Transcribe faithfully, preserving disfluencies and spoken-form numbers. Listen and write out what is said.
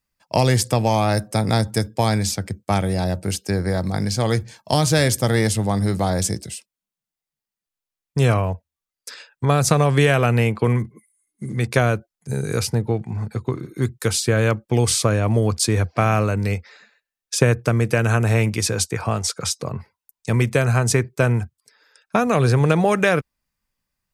alistavaa, että näytti, että painissakin pärjää ja pystyy viemään. Niin se oli aseista riisuvan hyvä esitys. Joo. Mä sanon vielä niin kuin, mikä, jos niin kuin joku ykkössiä ja plussa ja muut siihen päälle, niin se, että miten hän henkisesti hanskasi ton. Ja miten hän sitten, hän oli semmoinen moderni